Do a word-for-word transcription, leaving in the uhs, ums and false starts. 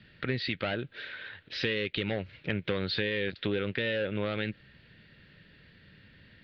principal se quemó, entonces tuvieron que nuevamente